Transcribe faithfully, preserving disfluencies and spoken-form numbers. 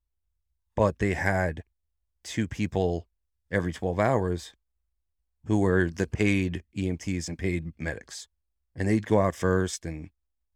but they had two people every twelve hours who were the paid E M Ts and paid medics. And they'd go out first and